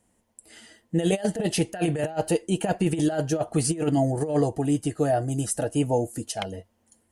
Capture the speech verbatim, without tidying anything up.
Nelle altre città liberate i capi villaggio acquisirono un ruolo politico e amministrativo ufficiale.